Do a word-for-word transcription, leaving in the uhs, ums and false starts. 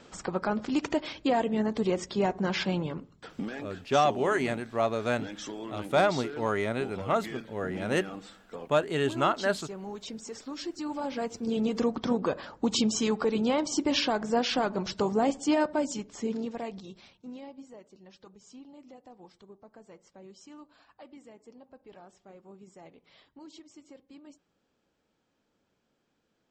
конфликта и армяно-турецкие отношения. Job-oriented rather than family-oriented and husband-oriented, but it is not necessary. Мы учимся слушать и уважать мнение друг друга, учимся и укореняем в себе шаг за шагом, что власти и оппозиция не враги, и не обязательно, чтобы сильный для того, чтобы показать свою силу, обязательно попирал своего визави. Мы учимся терпимости.